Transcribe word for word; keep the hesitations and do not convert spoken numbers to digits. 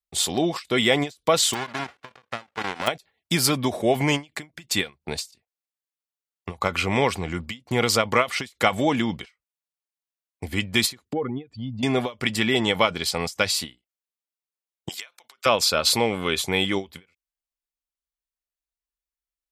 Слух, что я не способен что-то там понимать из-за духовной некомпетентности. Но как же можно любить, не разобравшись, кого любишь? Ведь до сих пор нет единого определения в адрес Анастасии. Я попытался, основываясь на ее утверждении,